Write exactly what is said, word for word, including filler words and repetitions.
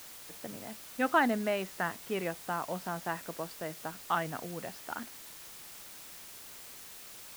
Jokainen meistä kirjoittaa osan sähköposteista aina uudestaan.